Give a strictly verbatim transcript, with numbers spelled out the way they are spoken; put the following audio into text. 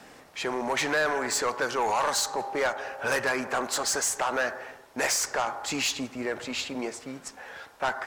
všemu možnému, když si otevřou horoskopy a hledají tam, co se stane dneska, příští týden, příští měsíc, tak